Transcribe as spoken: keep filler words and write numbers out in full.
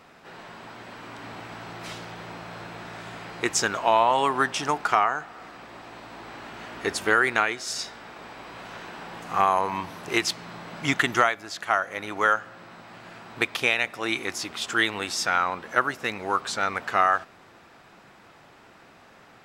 It's an all original car. It's very nice. Um, it's you can drive this car anywhere. Mechanically, it's extremely sound. Everything works on the car.